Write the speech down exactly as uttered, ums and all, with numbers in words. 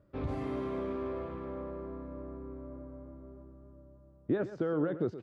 Yes, sir, reckless.